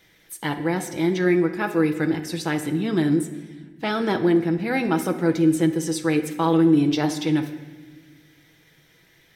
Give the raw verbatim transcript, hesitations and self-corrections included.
at rest and during recovery from exercise in humans found that when comparing muscle protein synthesis rates following the ingestion of